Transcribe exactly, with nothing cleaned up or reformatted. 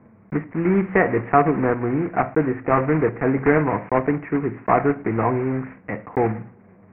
Mister Lee said the childhood memory after discovering the telegram while sorting through his father's belongings at home.